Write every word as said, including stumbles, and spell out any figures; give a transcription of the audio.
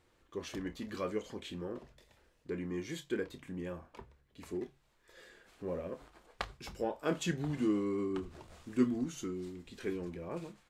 quand je fais mes petites gravures tranquillement, d'allumer juste la petite lumière qu'il faut. Voilà. Je prends un petit bout de, de mousse euh, qui traînait dans le garage.